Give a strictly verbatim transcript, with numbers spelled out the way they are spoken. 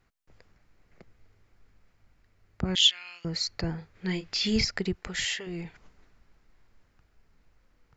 пожалуйста найди скрепыши